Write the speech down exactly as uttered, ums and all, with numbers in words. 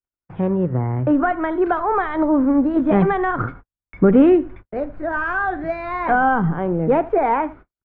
Handy weg. Ich wollte mal lieber Oma anrufen, die ist ja äh. immer noch... Mutti? Bin zu Hause. Oh, eigentlich. Jetzt erst?